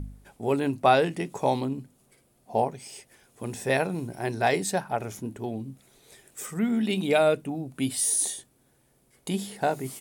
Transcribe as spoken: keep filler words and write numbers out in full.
wollen balde kommen. Horch, von fern ein leiser Harfenton. Frühling, ja, du bist's, dich hab ich